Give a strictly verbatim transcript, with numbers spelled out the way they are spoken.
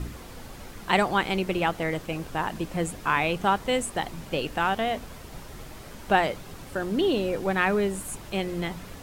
I don't want anybody out there to think that because I thought this, that they thought it. But for me, when I was in